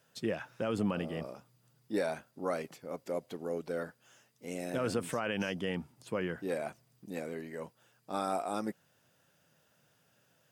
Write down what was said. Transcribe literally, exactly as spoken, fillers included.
Yeah, that was a money game. Uh, yeah, right, up the, up the road there. And that was a Friday night game. That's why you're... Yeah, yeah, there you go. Uh, I'm